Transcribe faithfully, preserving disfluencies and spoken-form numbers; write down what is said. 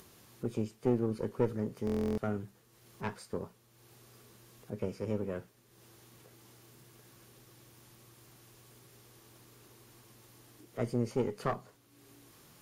which is Google's equivalent to the phone App Store. Okay, so here we go. As you can see at the top,